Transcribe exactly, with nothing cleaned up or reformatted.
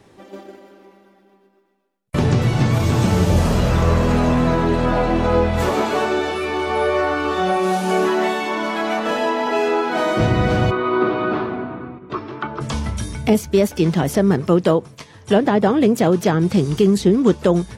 S B S 電台新聞報導，兩大黨領袖暫停競選活動，